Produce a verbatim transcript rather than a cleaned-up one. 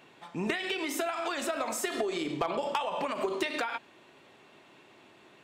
ndenge misala oyo eza lancé boye bango awa pona koteka